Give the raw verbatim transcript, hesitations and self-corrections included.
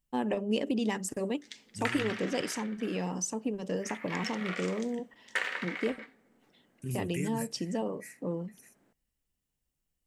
ờ, đồng nghĩa với đi làm sớm ấy. Sau khi mà tớ dậy xong thì ờ, sau khi mà tớ giặt quần áo xong thì tớ ngủ tiếp. Đi Thì là ngủ đến tiếp uh, lại. chín giờ. Ừ.